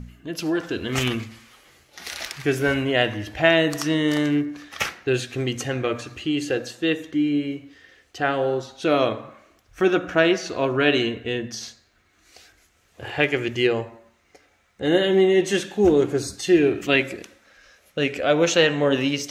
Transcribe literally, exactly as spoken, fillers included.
It's worth it. I mean, because then you add these pads in. Those can be ten bucks a piece. That's fifty. Towels. So for the price already, it's a heck of a deal. And I mean, it's just cool because too, like, like I wish I had more of these